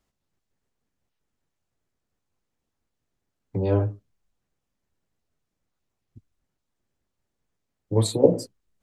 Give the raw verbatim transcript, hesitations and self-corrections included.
Ja. Wusstest du was?